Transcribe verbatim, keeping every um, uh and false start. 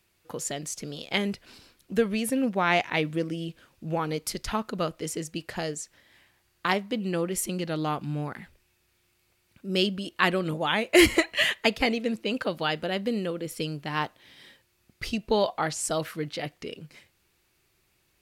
sense to me. And the reason why I really wanted to talk about this is because I've been noticing it a lot more. Maybe, I don't know why. I can't even think of why, but I've been noticing that people are self-rejecting.